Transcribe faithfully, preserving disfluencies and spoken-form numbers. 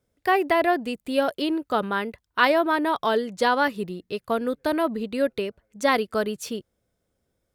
ଆଲ୍-କାଏଦାର ଦ୍ୱିତୀୟ in command Ayman all-Zawahiri ଏକ ନୂତନ ଭିଡିଓ ଟେପ୍ ଜାରି କରିଛି ।